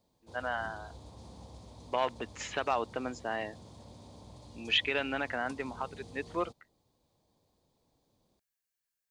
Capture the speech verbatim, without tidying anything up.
ان انا بقعد بالسبع والثمان ساعات. المشكله ان انا كان عندي محاضره نتورك